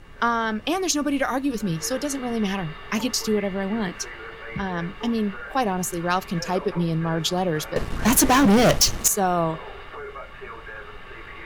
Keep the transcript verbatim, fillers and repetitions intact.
Um, and there's nobody to argue with me, so it doesn't really matter. I get to do whatever I want. Um, I mean, quite honestly, Ralph can type at me in large letters, but that's about it. So